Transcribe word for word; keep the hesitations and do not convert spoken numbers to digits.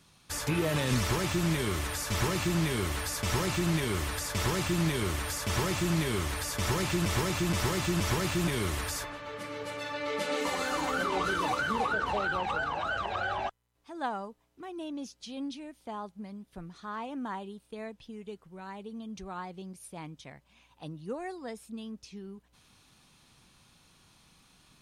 C N N breaking news, breaking news, breaking news, breaking news, breaking news, breaking, breaking, breaking, breaking news. Hello, my name is Ginger Feldman from High and Mighty Therapeutic Riding and Driving Center, and you're listening to